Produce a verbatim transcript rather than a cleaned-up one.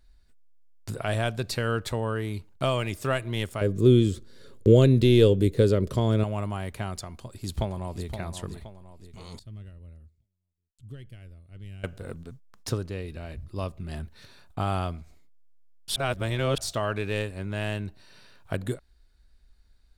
I had the territory. Oh, and he threatened me if I lose one deal because I'm calling on one of my accounts. I'm pu- he's pulling all he's the pulling accounts all, from me. Pulling all the accounts. Oh my God, whatever. Great guy though. I mean, I, uh, till the day he died, loved the man. Um, so you know, started it, and then I'd go.